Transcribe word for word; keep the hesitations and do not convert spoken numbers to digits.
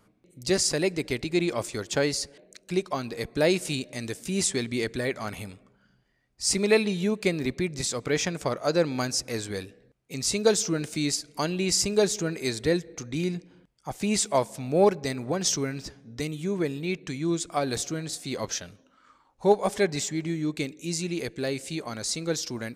Just select the category of your choice, click on the apply fee and the fees will be applied on him. Similarly, you can repeat this operation for other months as well. In single student fees, only single student is dealt to deal a fees of more than one student, then you will need to use all the students fee option. Hope after this video you can easily apply fee on a single student